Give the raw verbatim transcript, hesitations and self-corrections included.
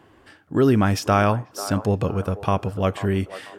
Really my style, simple but with a pop of luxury.